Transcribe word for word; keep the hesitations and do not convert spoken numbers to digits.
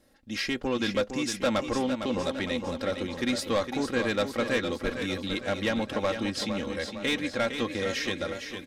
Discepolo del Battista, ma pronto, non appena incontrato il Cristo, a correre dal fratello per dirgli: abbiamo trovato il Signore. È il ritratto che esce dalla